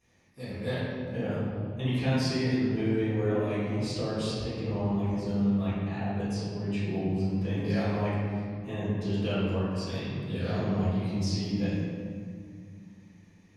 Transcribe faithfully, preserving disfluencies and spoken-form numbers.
Yeah. And you kinda see it in the movie where, like, he starts taking on, like, his own, like, habits and rituals and things, you Yeah. know, like and it just doesn't work the same, you know, and, like, you can see that